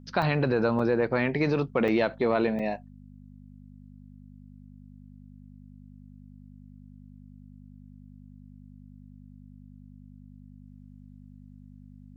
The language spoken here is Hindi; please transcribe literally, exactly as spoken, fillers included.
उसका हिंट दे दो मुझे, देखो हिंट की जरूरत पड़ेगी आपके वाले में यार।